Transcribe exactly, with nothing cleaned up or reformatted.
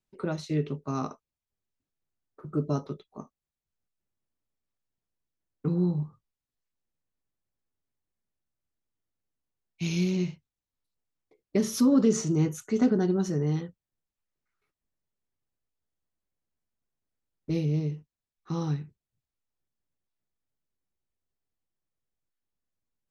クラシルとか、クックパッドとか。おお、へえ。いや、そうですね。作りたくなりますよね。ええ、ええ、はい。